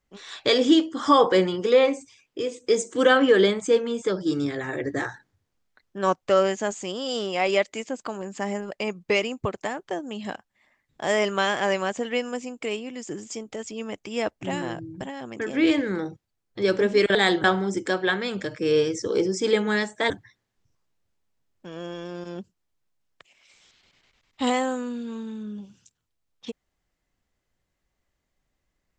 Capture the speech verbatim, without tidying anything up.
El hip hop en inglés es, es pura violencia y misoginia, la verdad. No todo es así. Hay artistas con mensajes eh, very importantes, mija. Además, además el ritmo es increíble, usted se siente así metida, pra, Mm, pra, ¿me el entiende? ritmo. Yo prefiero la, la música flamenca, que eso, eso sí le mueve hasta... el- Mm, em,